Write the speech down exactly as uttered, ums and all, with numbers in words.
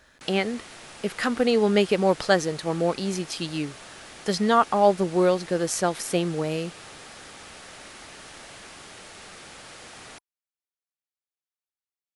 And if company will make it more pleasant or more easy to you, does not all the world go the self-same way?